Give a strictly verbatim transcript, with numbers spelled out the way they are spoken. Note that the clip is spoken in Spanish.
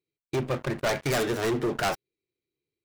y pues prácticamente estás en tu casa.